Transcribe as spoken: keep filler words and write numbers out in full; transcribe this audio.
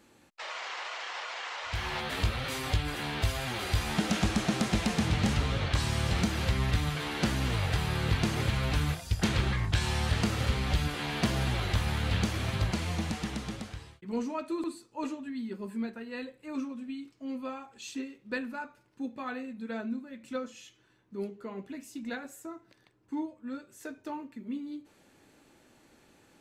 Bonjour à tous, aujourd'hui revue matérielle et aujourd'hui on va chez Belvap pour parler de la nouvelle cloche donc en plexiglas pour le Subtank Mini.